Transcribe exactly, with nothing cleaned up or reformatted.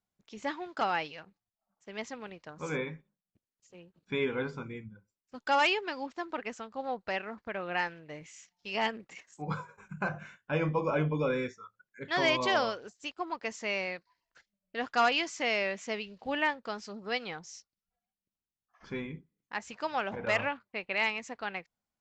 Quizás un caballo. Se me hacen bonitos. Ok, Sí. sí, los gallos son lindos. Los caballos me gustan porque son como perros, pero grandes, gigantes. Hay un poco, hay un poco de eso. Es No, de como, hecho, sí como que se... Los caballos se, se vinculan con sus dueños. sí, Así como los pero perros que crean esa conexión.